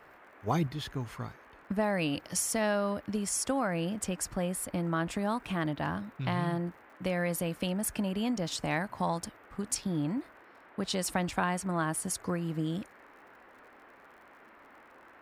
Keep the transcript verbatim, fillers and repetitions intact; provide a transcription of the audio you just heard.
Why Disco Fried? Very. So the story takes place in Montreal, Canada, mm-hmm. and there is a famous Canadian dish there called poutine, which is French fries, molasses, gravy.